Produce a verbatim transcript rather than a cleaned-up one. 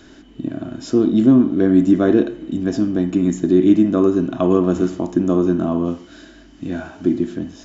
ya so even when we divided investment banking yesterday eighteen dollars an hour versus fourteen dollars an hour ya big difference